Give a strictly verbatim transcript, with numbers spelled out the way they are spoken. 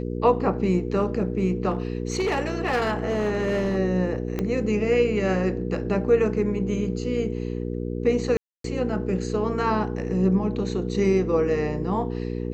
Ho capito, ho capito. Sì, allora eh, io direi, eh, da, da quello che mi dici, penso che sia una persona eh, molto socievole, no?